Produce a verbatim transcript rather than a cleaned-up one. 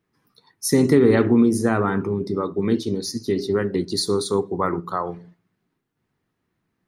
Ssentebe yagumizza abantu nti bagume kino si kye kirwadde ekisoose okubalukawo.